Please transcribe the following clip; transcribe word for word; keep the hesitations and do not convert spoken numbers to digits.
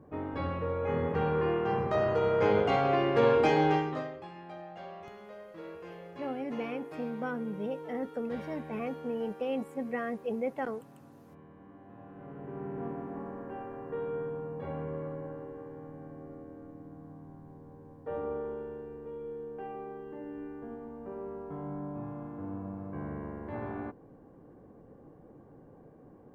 Royal Bank Zimbabwe, a commercial bank, maintains a branch in the town.